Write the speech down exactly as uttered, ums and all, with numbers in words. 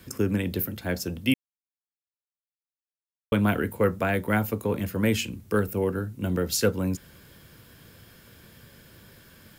include many different types of details. We might record biographical information, birth order, number of siblings,